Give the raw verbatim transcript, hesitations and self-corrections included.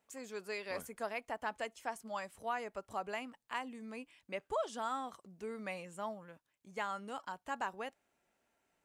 Tu sais, je veux dire, ouais. c'est correct, t'attends peut-être qu'il fasse moins froid, il n'y a pas de problème, allumer, mais pas genre deux maisons, là. Il y en a en tabarouette.